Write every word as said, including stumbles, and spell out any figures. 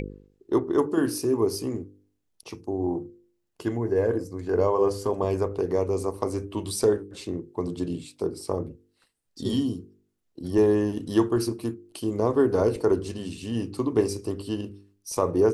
Eu, eu percebo assim, tipo, que mulheres, no geral, elas são mais apegadas a fazer tudo certinho quando dirige, tá, sabe? Sim. E, e, aí- e eu percebo que, que, na verdade, cara, dirigir, tudo bem, você tem que saber